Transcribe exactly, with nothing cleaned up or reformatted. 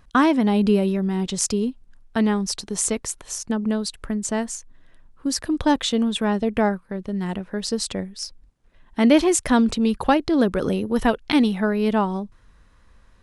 "I have an idea, Your Majesty," announced the sixth snub-nosed princess, whose complexion was rather darker than that of her sisters. "And it has come to me quite deliberately, without any hurry at all."